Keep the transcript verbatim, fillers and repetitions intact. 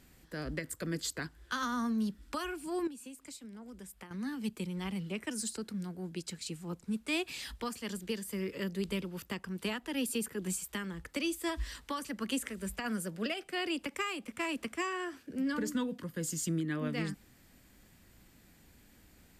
детска мечта? Ами първо ми се искаше много да стана ветеринарен лекар, защото много обичах животните. После, разбира се, дойде любовта към театъра и се исках да си стана актриса. После пък исках да стана зъболекар и така, и така, и така. Но... През много професии си минала. Да.